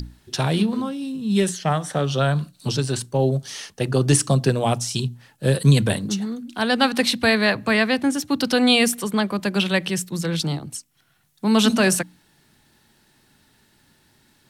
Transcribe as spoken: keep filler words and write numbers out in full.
czaił, no i jest szansa, że, że zespołu tego dyskontynuacji nie będzie. Mhm. Ale nawet jak się pojawia, pojawia ten zespół, to to nie jest oznaką tego, że lek jest uzależniający. Bo może to jest...